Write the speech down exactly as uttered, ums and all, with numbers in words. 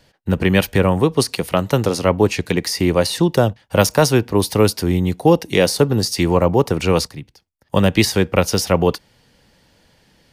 Например, в первом выпуске фронтенд-разработчик Алексей Васюта рассказывает про устройство Unicode и особенности его работы в JavaScript. Он описывает процесс работы